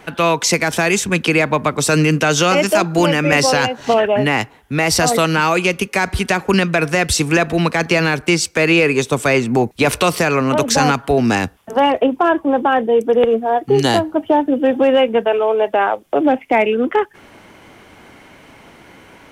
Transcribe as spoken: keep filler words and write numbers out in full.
το ξεκαθαρίσουμε, κυρία Παπακοσταντίνου, τα ζώα δεν θα μπουν μέσα, ναι, μέσα στο ναό, γιατί κάποιοι τα έχουν μπερδέψει. Βλέπουμε κάτι αναρτήσεις περίεργες στο Facebook. Γι' αυτό θέλω να το ξαναπούμε. Δεν, υπάρχουν πάντα οι περίεργες αναρτήσεις. Ναι. Κάποιοι άνθρωποι που δεν κατανοούν τα βασικά ελληνικά.